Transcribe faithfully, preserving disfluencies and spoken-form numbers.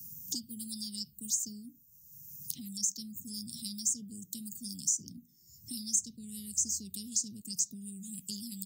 কী পরিমাণে রাগ করছিল। হার্নেসটা আমি খুলে হার্নেসের বেল্টটা আমি খুলে নিয়েছিলাম। হার্নেসটা পরে রাখছি সোয়েটার হিসেবে কাজ করে ওর এই হার্নেস